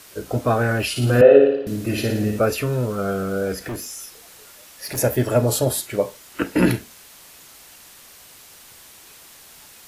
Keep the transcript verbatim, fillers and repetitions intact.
comparé à un Shimael qui déchaîne les passions, euh, est-ce que est-ce que ça fait vraiment sens, tu vois?